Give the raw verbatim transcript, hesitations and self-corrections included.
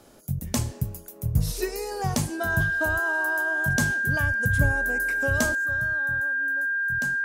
She left my heart like the tropical sun.